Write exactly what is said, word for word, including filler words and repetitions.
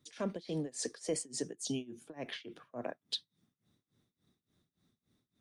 trumpeting the successes of its new flagship product.